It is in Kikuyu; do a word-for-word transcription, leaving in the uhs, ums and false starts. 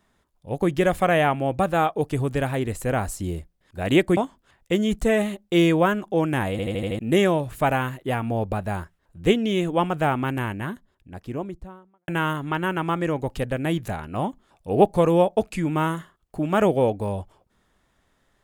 Ũkũingĩra bara ya Mombatha ũkĩhũthĩra Haile Selassie. Ngari ĩkũ ĩnyite A one oh nine nĩyo bara ya Mombatha. Thĩinĩ wa mathaa manana na kilomita magana manana ma mĩrongo kenda na ithano ũgũkorwo ũkiuma kuma rũgongo